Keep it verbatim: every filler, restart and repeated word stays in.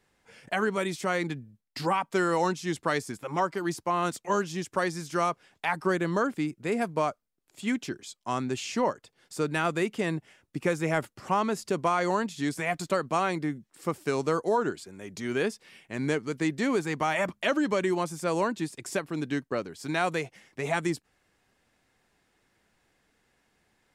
Everybody's trying to drop their orange juice prices. The market response, orange juice prices drop. Ackroyd and Murphy, they have bought futures on the short. So now they can, because they have promised to buy orange juice, they have to start buying to fulfill their orders. And they do this. And th- what they do is they buy everybody who wants to sell orange juice except from the Duke brothers. So now they, they have these